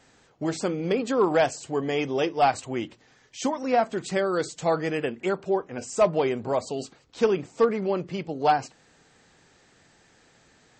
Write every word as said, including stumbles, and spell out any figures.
where some major arrests were made late last week. Shortly after terrorists targeted an airport and a subway in Brussels, killing thirty-one people last